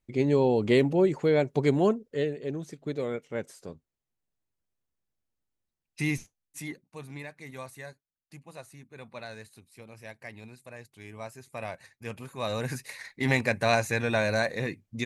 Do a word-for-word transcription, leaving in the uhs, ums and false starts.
pequeño Game Boy, juegan Pokémon en, en un circuito de Redstone. Sí, sí, pues mira que yo hacía tipos así, pero para destrucción, o sea, cañones para destruir bases para de otros jugadores y me encantaba hacerlo, la verdad. eh, yo